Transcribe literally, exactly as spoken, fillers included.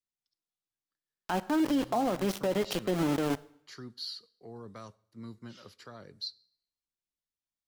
I can't eat all of this breaded chicken noodle. Troops or about the movement of tribes.